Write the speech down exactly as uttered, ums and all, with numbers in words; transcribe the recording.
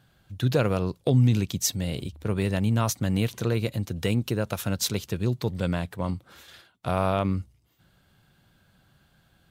doe daar wel onmiddellijk iets mee. Ik probeer dat niet naast mij neer te leggen en te denken dat dat van het slechte wil tot bij mij kwam. Um,